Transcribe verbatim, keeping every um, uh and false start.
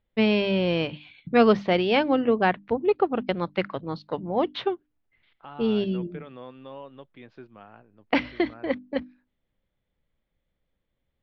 Me, me gustaría en un lugar público porque no te conozco mucho Ah, no, y pero no, no, no pienses mal, no pienses mal.